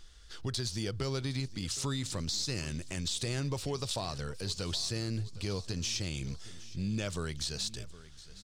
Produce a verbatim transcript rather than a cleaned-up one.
which is the ability to be free from sin and stand before the Father as though sin, guilt, and shame never existed.